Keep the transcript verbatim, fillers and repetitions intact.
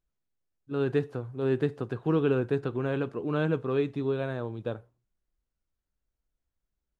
Lo detesto, lo detesto, te juro que lo detesto, que una vez lo, pro- una vez lo probé y tuve ganas de vomitar.